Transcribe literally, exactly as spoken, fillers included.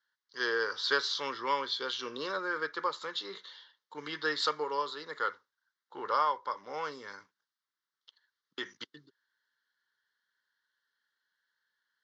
É, as festas de São João e as festas juninas, né, vai ter bastante comida aí saborosa aí, né, cara? Curau, pamonha, bebida.